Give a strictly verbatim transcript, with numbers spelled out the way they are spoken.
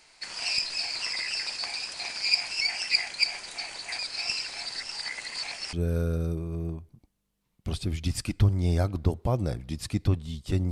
Že prostě vždycky to nějak dopadne, vždycky to dítě